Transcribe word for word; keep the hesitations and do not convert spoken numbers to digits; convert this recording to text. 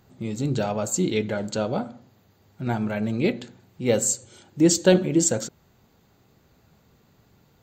using javac eight dot java, and I am running it. Yes, this time it is successful.